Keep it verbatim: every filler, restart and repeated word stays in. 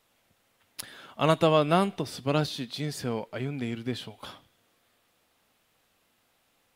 あなたはなんと素晴らしい人生を歩んでいるでしょうか。